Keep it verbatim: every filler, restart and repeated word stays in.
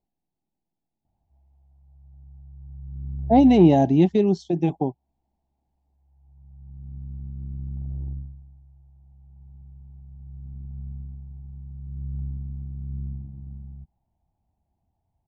नहीं नहीं यार, ये फिर उस पे देखो।